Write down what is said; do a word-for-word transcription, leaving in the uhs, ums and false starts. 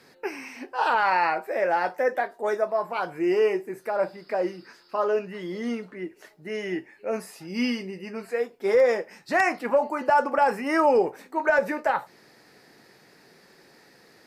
Ah, sei lá, tanta coisa pra fazer, esses caras ficam aí falando de I N P E, de Ancine, de não sei o quê. Gente, vamos cuidar do Brasil, que o Brasil tá...